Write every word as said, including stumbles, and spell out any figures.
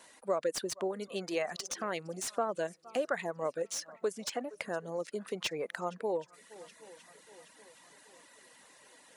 Roberts was born in India at a time when his father, Abraham Roberts, was Lieutenant Colonel of Infantry at Kanpur.